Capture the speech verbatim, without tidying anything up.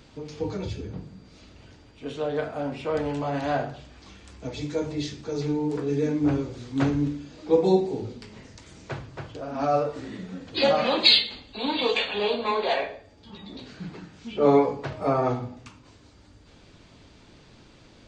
Pokračuje. Just like I'm showing in my hat. Například, když ukazuju lidem v mém klobouku. So, uh,